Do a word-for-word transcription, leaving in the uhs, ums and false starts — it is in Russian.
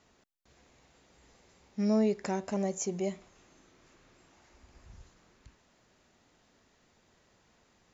ну и как она тебе